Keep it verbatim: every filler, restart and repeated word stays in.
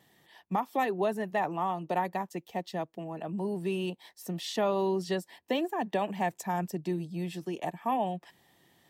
My flight wasn't that long, but I got to catch up on a movie, some shows, just things I don't have time to do usually at home.